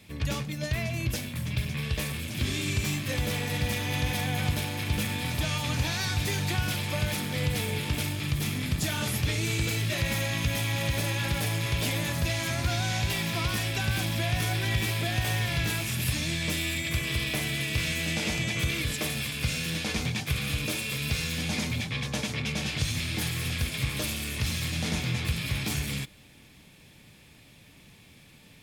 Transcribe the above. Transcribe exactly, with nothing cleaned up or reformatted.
Don't be late. Be there. Don't have to comfort me. Just be there. Get there early, find the very best seat.